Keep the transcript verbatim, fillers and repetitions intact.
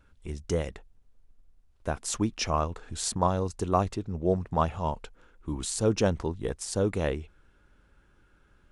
is dead. That sweet child, whose smiles delighted and warmed my heart, who was so gentle yet so gay,